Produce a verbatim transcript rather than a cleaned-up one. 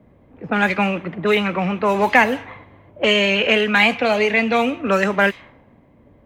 que son las que constituyen el conjunto vocal. Eh, el maestro David Rendón, lo dejo para el